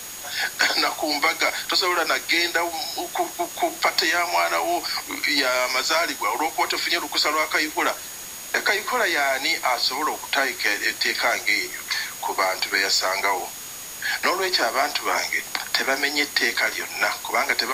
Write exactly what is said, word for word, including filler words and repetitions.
nakumbaga tosobola nagenda ku pate ya mwana wo ya mazaalibwa olwokuba tofunye lukusa lwa kayihura ekayihura yaani asobola okutayika etteeka ng'eryo ku bantu be yasangawo n'olwekyo abantu bange tebamenye etteeka lyonna kubanga